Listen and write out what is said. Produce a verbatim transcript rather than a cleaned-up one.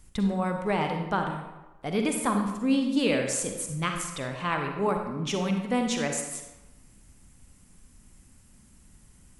to more bread and butter, that it is some three years since Master Harry Wharton joined the Venturists.